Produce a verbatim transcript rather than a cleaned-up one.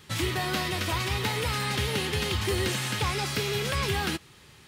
希望の鐘が鳴り響く悲しみ迷う